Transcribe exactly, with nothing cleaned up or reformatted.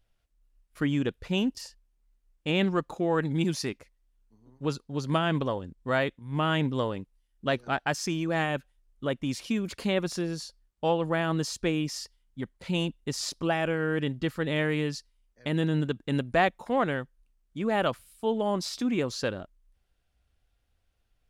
for you to paint and record music mm-hmm. was was mind-blowing, right? Mind-blowing. Like, yeah. I, I see you have, like, these huge canvases all around the space. Your paint is splattered in different areas. Yeah. And then in the in the back corner, you had a full-on studio setup.